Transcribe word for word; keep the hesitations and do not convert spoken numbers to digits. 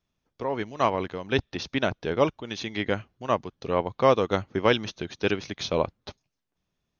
Proovi munavalge omletti spinati ja kalkunisingiga, munaputru ja avokaadoga või valmista üks tervislik salat.